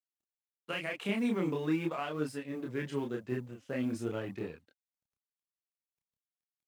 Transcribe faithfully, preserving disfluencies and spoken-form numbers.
Like, I can't even believe I was the individual that did the things that I did.